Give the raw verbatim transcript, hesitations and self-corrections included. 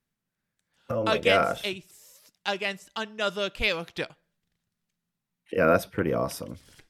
Oh my against gosh. a against another character. Yeah, that's pretty awesome.